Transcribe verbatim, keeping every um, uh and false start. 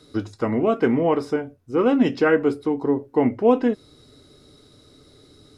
Можуть втамувати морси, зелений чай без цукру, компоти